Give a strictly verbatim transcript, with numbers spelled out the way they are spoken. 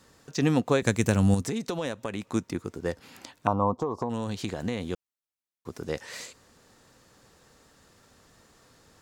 たちにも声かけたらもうぜひともやっぱり行くっていうことで、あのちょうどその日がねよということで